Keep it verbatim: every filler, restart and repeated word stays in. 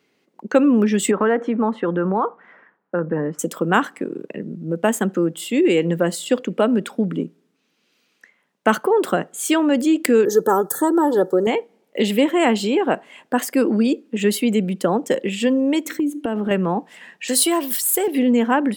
comme je suis relativement sûre de moi, euh, ben, cette remarque, elle me passe un peu au-dessus et elle ne va surtout pas me troubler. Par contre, si on me dit que je parle très mal japonais, je vais réagir parce que oui, je suis débutante, je ne maîtrise pas vraiment, je suis assez vulnérable